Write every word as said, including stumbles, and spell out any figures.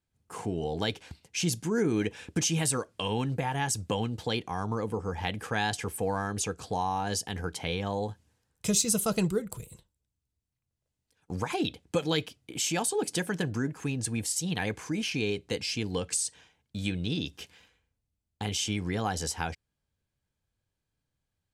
cool. Like, she's Brood, but she has her own badass bone plate armor over her head crest, her forearms, her claws, and her tail. Because she's a fucking Brood Queen. Right. But, like, she also looks different than Brood Queens we've seen. I appreciate that she looks unique, and she realizes how